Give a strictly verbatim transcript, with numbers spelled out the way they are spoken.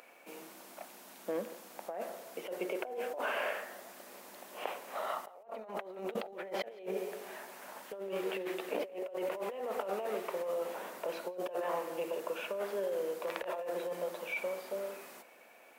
Mmh. Ouais, mais ça pétait pas des fois. Alors là, tu m'en poses un doute où j'en sais rien. Non, mais tu n'avais pas des problèmes quand même pour, euh, parce que ta mère voulait quelque chose, ton père avait besoin d'autre chose.